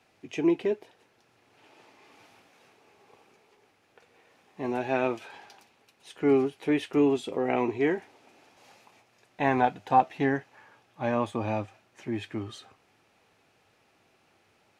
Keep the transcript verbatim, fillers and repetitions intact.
the chimney kit. And I have screws, three screws around here. And at the top here, I also have three screws.